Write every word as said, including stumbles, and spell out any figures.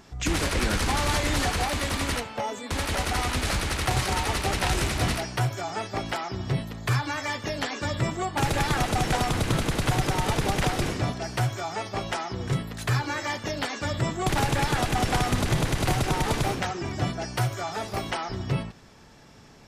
Judah